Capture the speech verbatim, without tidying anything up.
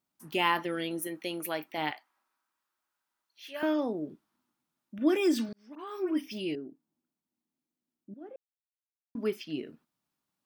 gatherings and things like that. Yo, what is wrong with you? What is wrong with you?